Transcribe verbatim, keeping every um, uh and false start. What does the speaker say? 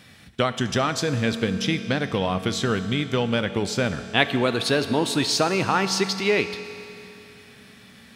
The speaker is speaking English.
Doctor Johnson has been Chief Medical Officer at Meadville Medical Center. AccuWeather says mostly sunny, high sixty-eight.